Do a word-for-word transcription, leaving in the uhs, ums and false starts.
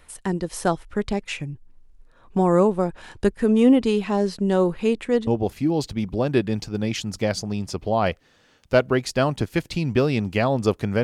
and of self-protection. Moreover, the community has no hatred. Renewable fuels to be blended into the nation's gasoline supply. That breaks down to fifteen billion gallons of conventional